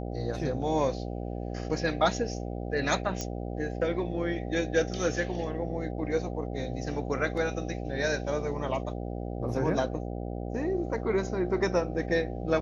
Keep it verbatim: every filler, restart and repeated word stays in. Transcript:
y sí. hacemos pues envases de latas. Es algo muy, yo, yo antes lo decía como algo muy curioso porque ni se me ocurría que hubiera tanta ingeniería detrás de una lata. Hacemos latas. Sí, está curioso. ¿Y tú qué tal? ¿De qué? La